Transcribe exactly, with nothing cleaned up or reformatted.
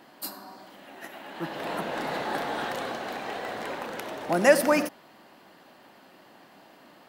When this week